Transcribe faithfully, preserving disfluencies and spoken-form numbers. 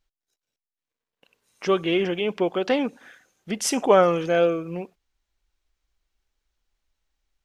Joguei, joguei um pouco. Eu tenho vinte e cinco anos, né? Eu não-